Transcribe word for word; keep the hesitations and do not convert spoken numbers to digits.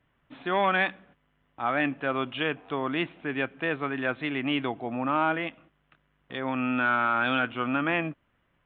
avente ad oggetto liste di attesa degli asili nido comunali e un, uh, un aggiornamento